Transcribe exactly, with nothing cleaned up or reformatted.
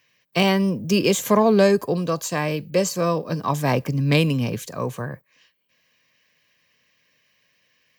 En die is vooral leuk omdat zij best wel een afwijkende mening heeft over